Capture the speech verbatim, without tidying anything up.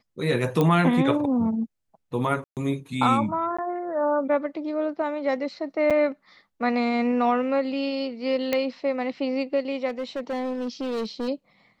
ওই আর কি। আর তোমার কি রকম? হুম। তোমার তুমি কি? আমার আহ, ব্যাপারটা কি বলতো, আমি যাদের সাথে মানে নর্মালি রিয়েল লাইফে মানে ফিজিক্যালি যাদের সাথে আমি মিশি বেশি,